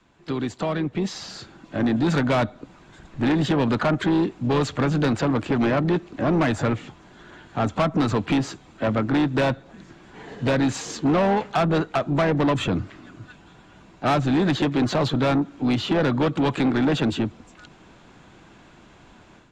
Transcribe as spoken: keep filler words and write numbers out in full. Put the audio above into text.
to restoring peace, and in this regard, the leadership of the country, both President Salva Kiir Mayardit and myself, as partners of peace, have agreed that there is no other viable option. As the leadership in South Sudan, we share a good working relationship